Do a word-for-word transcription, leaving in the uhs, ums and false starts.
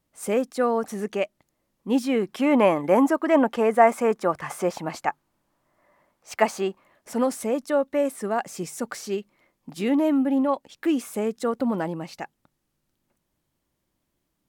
成長を続け、にじゅうきゅうねん連続での経済成長を達成しました。しかし、その成長ペースは失速し、じゅうねんぶりの低い成長ともなりました。